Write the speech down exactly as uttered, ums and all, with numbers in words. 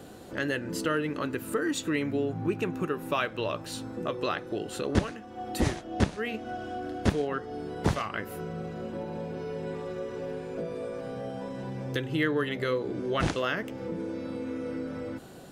And then starting on the first green wool, we can put our five blocks of black wool. So one, two, three, four, five. Then here we're gonna go one black,